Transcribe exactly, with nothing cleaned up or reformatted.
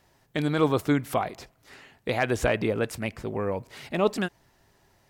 in the middle of a food fight. They had this idea, let's make the world. And ultimately,